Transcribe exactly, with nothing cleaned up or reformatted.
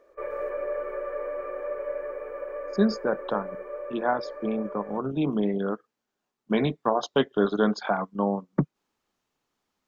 Since that time, he has been the only mayor many Prospect residents have known.